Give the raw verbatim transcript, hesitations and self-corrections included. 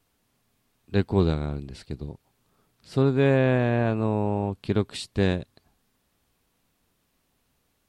レコーダーがあるんですけど、それで、あの、記録して、